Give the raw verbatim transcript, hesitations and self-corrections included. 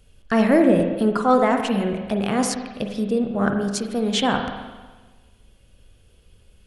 I heard it and called after him and asked if he didn't want me to finish up.